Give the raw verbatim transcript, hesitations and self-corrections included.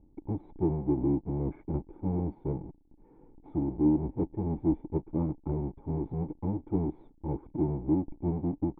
ostengelegene Stadt verlassen. Zudem hätten sich etwa tausend Autos auf dem Weg in die